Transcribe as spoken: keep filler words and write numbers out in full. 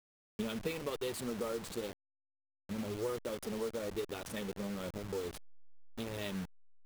You know, I'm thinking about this in regards to, you know, my workouts and the workout I did last night with one of my homeboys. And